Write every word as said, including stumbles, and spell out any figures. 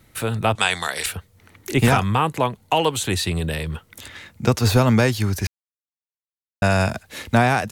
Laat mij maar even. Ik ja. ga een maand lang alle beslissingen nemen. Dat was wel een beetje hoe het is. Uh, nou ja, het